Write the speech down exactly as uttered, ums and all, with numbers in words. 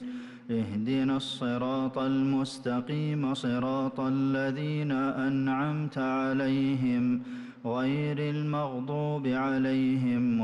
اهدنا الصراط المستقيم صراط الذين أنعمت عليهم غير المغضوب عليهم